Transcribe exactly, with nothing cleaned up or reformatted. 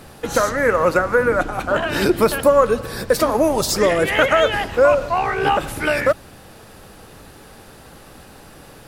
I don't realise that, really. For spiders, it's like a water slide. Yeah, yeah, yeah. Or a log flume.